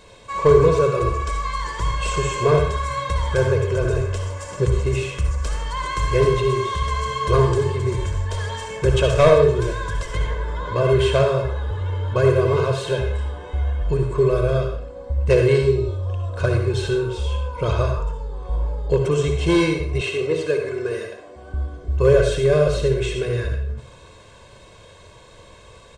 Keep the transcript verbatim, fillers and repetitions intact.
koymaz adam. Susmak ve beklemek müthiş. Genciz, namlu gibi ve çatal bile. Barışa, bayrama hasret. Uykulara derin, kaygısız, rahat. Otuz iki dişimizle gülmeye, doyasıya sevişmeye,